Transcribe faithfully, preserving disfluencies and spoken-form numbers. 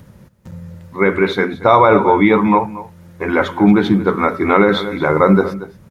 Representaba el gobierno en las cumbres internacionales y las grandes